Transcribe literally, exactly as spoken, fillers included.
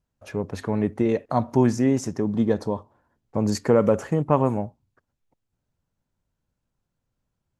tu vois, parce qu'on était imposé, c'était obligatoire. Tandis que la batterie, pas vraiment.